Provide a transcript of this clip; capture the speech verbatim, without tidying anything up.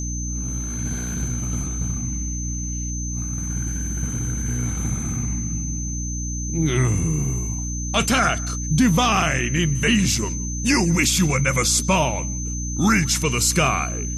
Attack! Divine invasion! You wish you were never spawned! Reach for the sky!